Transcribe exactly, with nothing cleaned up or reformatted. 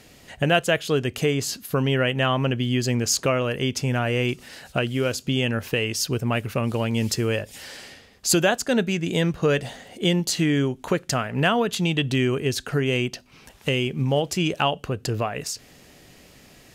And that's actually the case for me right now. I'm going to be using the Scarlett eighteen i eight uh, U S B interface with a microphone going into it. So that's going to be the input into QuickTime. Now what you need to do is create a multi-output device.